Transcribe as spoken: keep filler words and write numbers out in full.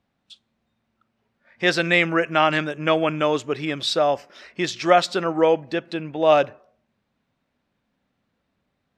He has a name written on him that no one knows but he himself. He is dressed in a robe dipped in blood.